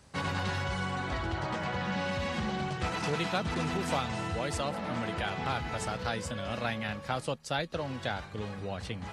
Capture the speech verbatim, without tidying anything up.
สวัสดีครับคุณผู้ฟัง Voice of America ภาคภาษาไทยเสนอรายงานข่าวสดสายตรงจากกรุงวอชิงตัน